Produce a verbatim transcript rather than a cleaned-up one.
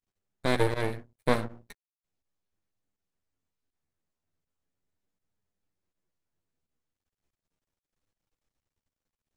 ايوه ايوه فاهم.